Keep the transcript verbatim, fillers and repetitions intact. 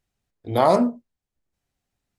نعم.